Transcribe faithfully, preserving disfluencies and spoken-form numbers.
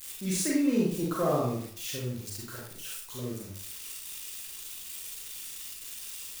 "You see me," he cried, showing his decrepit clothing.